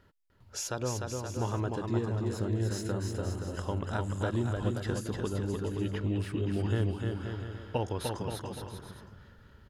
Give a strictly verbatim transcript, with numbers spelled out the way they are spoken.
سلام, محمد علی رمضانی هستم. میخوام اولین پادکست خودم رو با یک موضوع مهم آغاز کنم.